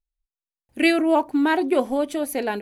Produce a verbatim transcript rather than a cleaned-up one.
Riwruok mar johocho oselando